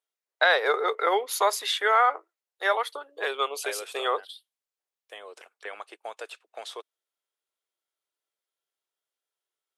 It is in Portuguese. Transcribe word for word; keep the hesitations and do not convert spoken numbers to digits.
É, eu, eu, eu só assisti a Yellowstone mesmo, eu não sei se tem outros. Tem outra. Tem uma que conta, tipo, como se fosse